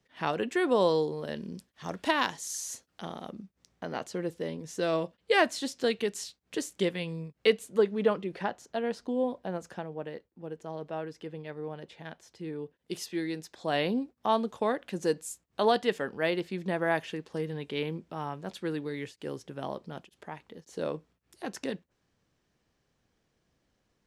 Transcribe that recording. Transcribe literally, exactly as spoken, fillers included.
how to dribble and how to pass, um, and that sort of thing. So yeah, it's just like, it's just giving, it's like, we don't do cuts at our school, and that's kind of what it what it's all about, is giving everyone a chance to experience playing on the court, because it's a lot different, right? If you've never actually played in a game, um, that's really where your skills develop, not just practice. So yeah, it's good.